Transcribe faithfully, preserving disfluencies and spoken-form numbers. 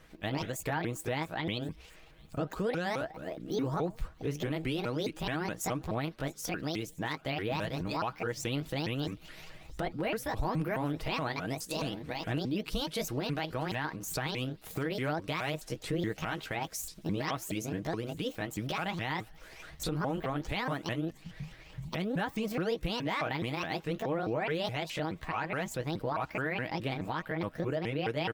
And the Skyrim stuff, I mean, well, could uh, you hope there's gonna be an elite town at some point, but certainly it's not there yet. But in Walker, same thing. And, but where's the homegrown talent on this game, right? I mean, you can't just win by going out and signing thirty-year-old guys to two-year contracts in the offseason and building a defense. You've got to have some homegrown talent, and and nothing's really panned out. I mean, I, I think Laurier has shown progress. I think Walker, again, Walker and Okudah maybe are there,